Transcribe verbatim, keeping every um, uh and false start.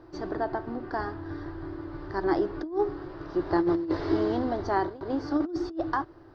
bisa bertatap muka. Karena itu kita ingin mencari solusi apa